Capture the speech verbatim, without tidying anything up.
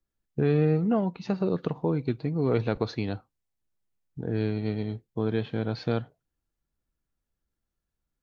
Eh, no, quizás otro hobby que tengo es la cocina. Eh, podría llegar a ser.